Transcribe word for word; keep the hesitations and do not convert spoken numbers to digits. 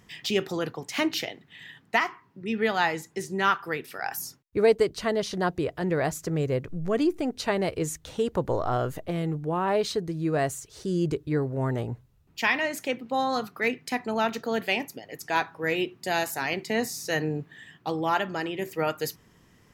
geopolitical tension. That, we realize, is not great for us. You're right that China should not be underestimated. What do you think China is capable of, and why should the U S heed your warning? China is capable of great technological advancement. It's got great uh, scientists and a lot of money to throw at this.